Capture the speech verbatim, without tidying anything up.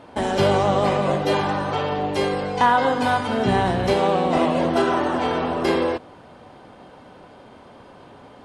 Out of nothing at all.